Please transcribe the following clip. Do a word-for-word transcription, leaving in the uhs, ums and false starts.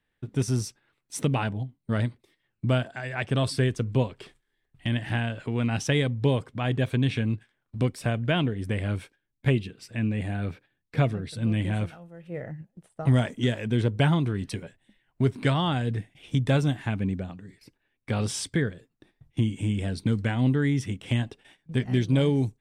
that this is it's the Bible, right? But I, I could also say it's a book. And it has, when I say a book, by definition, books have boundaries. They have pages and they have covers the and they have over here. It's right. Yeah. There's a boundary to it. With God, he doesn't have any boundaries. God is spirit. He, he has no boundaries. He can't, there, there's no,